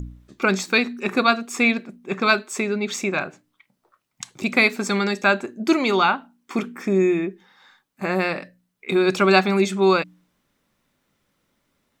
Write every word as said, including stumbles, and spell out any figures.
Pronto, isto foi acabado de sair, acabado de sair da universidade. Fiquei a fazer uma noitada, dormi lá, porque uh, eu, eu trabalhava em Lisboa.